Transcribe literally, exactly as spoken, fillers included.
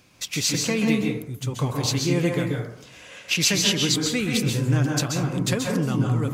Cicady, who took office a year ago. She said she was pleased that in that time the total number of